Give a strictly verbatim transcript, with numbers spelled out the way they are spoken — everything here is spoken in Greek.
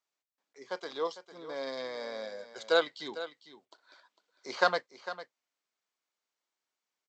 Είχα τελειώσει Είχα την ε, Δευτέρα Λυκείου. Είχαμε, είχαμε